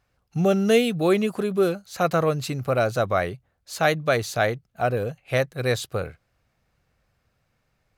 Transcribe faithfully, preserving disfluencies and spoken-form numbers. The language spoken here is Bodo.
मोननै बयनिख्रुइबो साधारनसिनफोरा जाबाय साइड-बाय-साइड आरो हेड रेसफोर।